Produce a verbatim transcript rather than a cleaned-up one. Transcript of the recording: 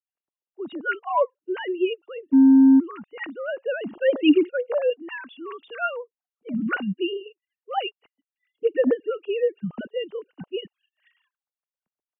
which is an old like he plays Los Angeles, and I think he's going to do a national show in rugby. Like, he said this look here is Los Angeles.